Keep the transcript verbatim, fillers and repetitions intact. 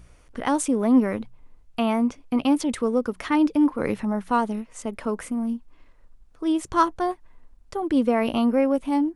But Elsie lingered, and, in answer to a look of kind inquiry from her father, said coaxingly, "Please, Papa, don't be very angry with him.